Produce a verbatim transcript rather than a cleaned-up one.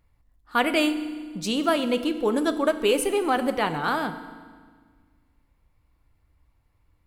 அடடே, ஜீவா இன்னைக்கு பொண்ணுங்க கூட பேசவே மறந்துட்டானா?